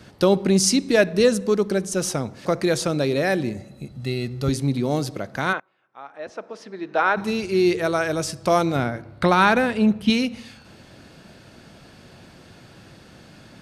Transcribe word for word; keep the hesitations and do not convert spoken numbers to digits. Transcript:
Então, o princípio é a desburocratização. Com a criação da Eireli, de dois mil e onze para cá, essa possibilidade ela, ela se torna clara em que